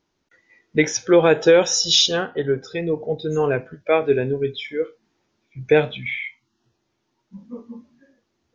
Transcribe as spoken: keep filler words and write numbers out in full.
L'explorateur, six chiens et le traîneau contenant la plupart de la nourriture fut perdu.